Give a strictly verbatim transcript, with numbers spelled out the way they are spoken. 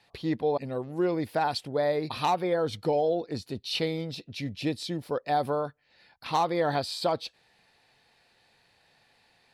people in a really fast way. Javier's goal is to change jiu-jitsu forever. Javier has such